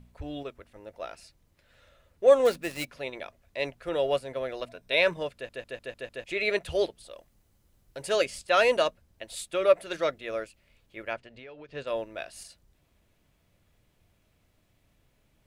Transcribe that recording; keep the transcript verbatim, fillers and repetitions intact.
cool liquid from the glass. Warren was busy cleaning up, and Kuno wasn't going to lift a damn hoof to, to, to, to, to, to. She'd even told him so. Until he stallioned up and stood up to the drug dealers, he would have to deal with his own mess.